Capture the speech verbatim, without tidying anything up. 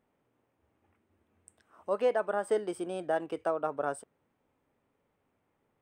Oke, udah berhasil di sini dan kita udah berhasil